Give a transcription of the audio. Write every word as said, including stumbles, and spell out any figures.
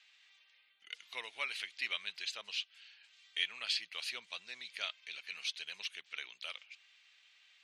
Con lo cual, efectivamente, estamos en una situación pandémica en la que nos tenemos que preguntar